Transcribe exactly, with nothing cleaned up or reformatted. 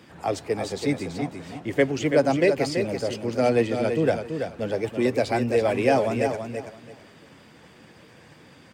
als que necessitin, no? I fer possible també que si en el transcurs de la legislatura doncs aquests projectes han de variar o han de